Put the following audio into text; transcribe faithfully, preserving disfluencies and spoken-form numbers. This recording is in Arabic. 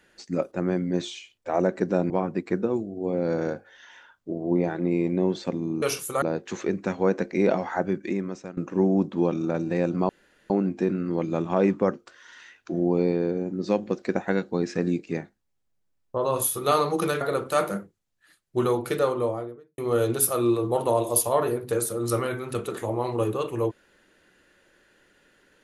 لأ تمام ماشي، تعالَ كده لبعض كده و ويعني نوصل أشوف الع تشوف أنت هوايتك إيه أو حابب إيه مثلًا road والّا اللي هي الmountain والّا الhybrid ونضبّط كده حاجة كويسة ليك يعني. خلاص، لا أنا ممكن العجلة بتاعتك، ولو كده ولو عجبتني ونسأل برضه على الأسعار، يعني أنت اسأل زمايلك اللي أنت بتطلع معاهم رايدات ولو